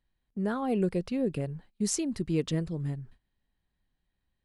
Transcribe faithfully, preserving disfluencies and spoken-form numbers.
Now I look at you again. You seem to be a gentleman.